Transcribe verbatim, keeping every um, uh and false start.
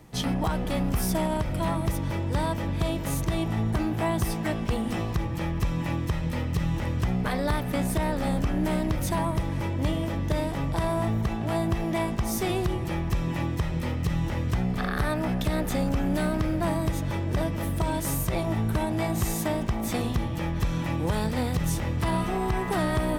You walk in circles, love, hate, sleep, and press repeat. My life is elemental, need the earth, wind, and sea. I'm counting numbers, look for synchronicity. Well, it's over